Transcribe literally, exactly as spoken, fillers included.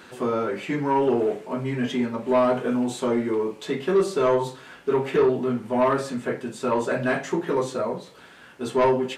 for humoral or immunity in the blood, and also your T killer cells that'll kill the virus-infected cells and natural killer cells as well, which